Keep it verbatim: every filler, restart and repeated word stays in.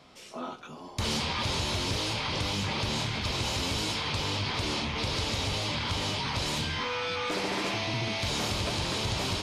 Fuck off.